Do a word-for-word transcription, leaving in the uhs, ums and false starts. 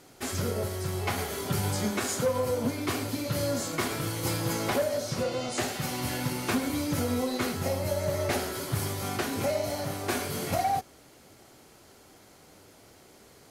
Two-story is precious. Freedom we had, we had, we had.